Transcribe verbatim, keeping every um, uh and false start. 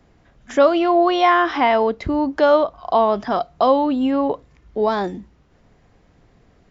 Joey have to go out at oh one.